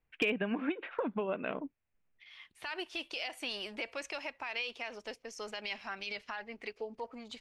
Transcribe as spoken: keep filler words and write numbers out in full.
Esquerda muito boa, não. Sabe que, que, assim, depois que eu reparei que as outras pessoas da minha família fazem tricô um pouco de